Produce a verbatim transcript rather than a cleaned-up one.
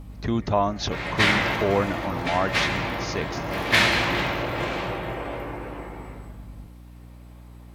two tons of cream corn on March sixth.